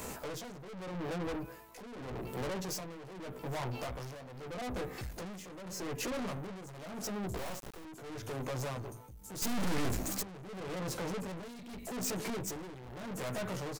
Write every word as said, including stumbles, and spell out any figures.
Але щось вибором Google Chrome. До речі, саме його вам також треба вибирати, тому що версія чорна буде з глянцевою пластиковою кришкою позаду. Усім привіт! В цьому відео я розкажу про деякі косяки цієї моменти, а також розкажу